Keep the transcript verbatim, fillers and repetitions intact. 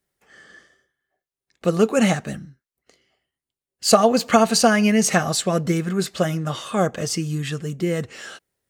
But look what happened. Saul was prophesying in his house while David was playing the harp as he usually did.